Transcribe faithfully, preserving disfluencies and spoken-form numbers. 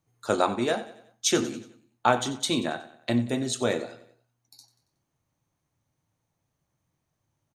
Colombia, Chile, Argentina, and Venezuela.